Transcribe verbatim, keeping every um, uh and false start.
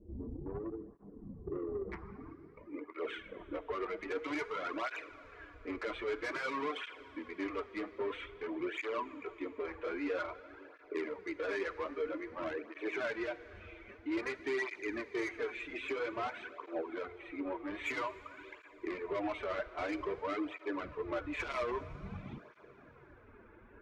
los, los cuadros respiratorios, pero además, en caso de tenerlos, disminuir los tiempos de evolución, los tiempos de estadía eh, hospitalaria cuando la misma es necesaria. Y en este, en este ejercicio, además, como ya hicimos mención, eh, vamos a, a incorporar un sistema informatizado